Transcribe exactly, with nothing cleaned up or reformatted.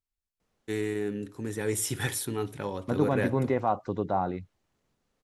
ehm, come se avessi perso un'altra Ma volta, tu quanti punti corretto. hai fatto totali?